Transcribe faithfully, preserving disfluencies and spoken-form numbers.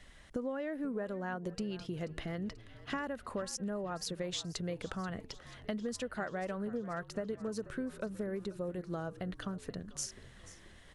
The lawyer who read aloud the deed he had penned had, of course, no observation to make upon it, and Mister Cartwright only remarked that it was a proof of very devoted love and confidence.